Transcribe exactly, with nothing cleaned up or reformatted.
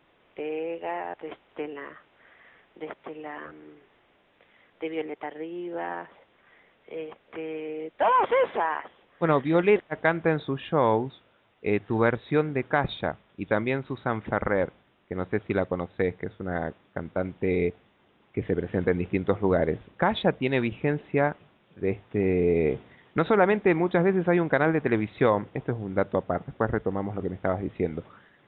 Ortega, de Estela, de Estela, de Violeta Rivas, este, todas esas. Bueno, Violeta canta en sus shows eh, tu versión de Calla, y también Susan Ferrer, que no sé si la conoces, que es una cantante que se presenta en distintos lugares. Calla tiene vigencia de este... No solamente muchas veces hay un canal de televisión, esto es un dato aparte, después retomamos lo que me estabas diciendo.